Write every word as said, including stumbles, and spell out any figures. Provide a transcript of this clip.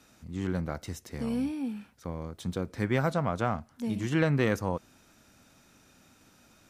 뉴질랜드 아티스트예요. 네. 그래서 진짜 데뷔하자마자 네. 이 뉴질랜드에서